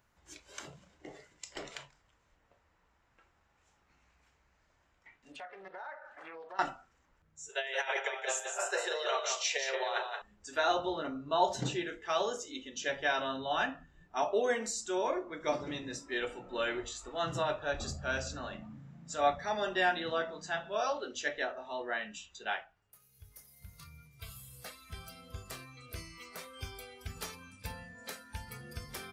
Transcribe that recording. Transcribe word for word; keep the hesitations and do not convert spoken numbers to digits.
And check in the back, and you're all done. So there you have it, guys. That's the Helinox chair light. It's available in a multitude of colours that you can check out online. Uh, or in store, we've got them in this beautiful blue, which is the ones I purchased personally. So I'll come on down to your local Tent World and check out the whole range today.